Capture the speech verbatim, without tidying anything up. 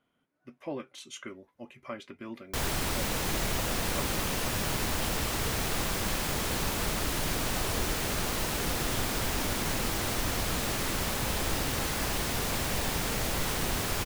The Politz School occupies the building.